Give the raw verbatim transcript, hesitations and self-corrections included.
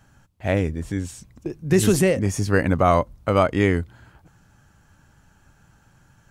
hey, this is this, this was it. This is written about about you.